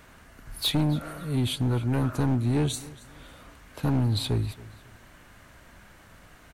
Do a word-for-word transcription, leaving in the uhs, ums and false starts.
tin yesnernan tamedyazt tamensit.